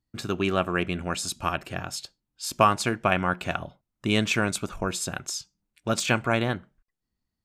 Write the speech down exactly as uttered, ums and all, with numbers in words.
to the We Love Arabian Horses podcast, sponsored by Markel, the insurance with horse sense. Let's jump right in.